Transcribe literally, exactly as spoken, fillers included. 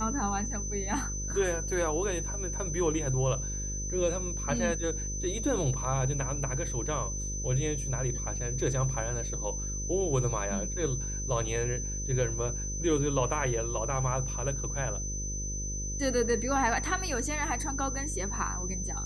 后他完全不一样。对啊，对啊，我感觉他们他们比我厉害多了。这个他们爬山就、嗯、这一顿猛爬，就拿拿个手杖。我之前去哪里爬山，浙江爬山的时候，哦，我的妈呀，这老年人这个什么六十岁老大爷老大妈爬的可快了。对对对，比我还快。他们有些人还穿高跟鞋爬，我跟你讲。